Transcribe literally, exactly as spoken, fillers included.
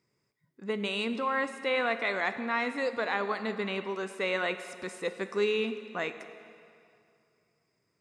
The name Doris Day, like, I recognize it, but I wouldn't have been able to say, like, specifically, like,